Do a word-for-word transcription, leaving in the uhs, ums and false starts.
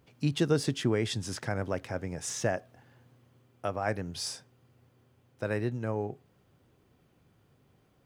Each of those situations is kind of like having a set of items that I didn't know